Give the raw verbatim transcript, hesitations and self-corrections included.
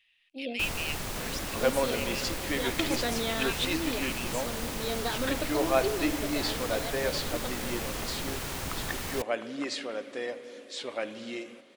Iya Iya. est Iya vraiment sih. ne mais si tu es le Tapi fils bukannya le fils ini du ya, Dieu vivant, ya nggak ce que menutup tu auras kemungkinan gitu délié kan. sur la terre sera délié dans les cieux, ce que tu auras lié sur la terre sera lié